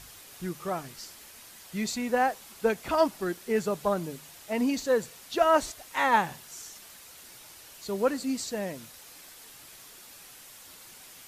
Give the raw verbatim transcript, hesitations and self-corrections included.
through Christ. You see that? The comfort is abundant. And he says, just as. So what is he saying?